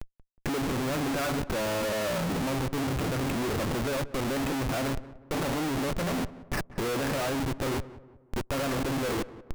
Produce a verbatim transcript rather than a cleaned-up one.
الامتحانات بتاعت المادة كل الكتاب الكبير. طب ازاي اصلا ده كلمة عارف تفهم منه مثلا وداخل عليه بيشتغل وتبدأ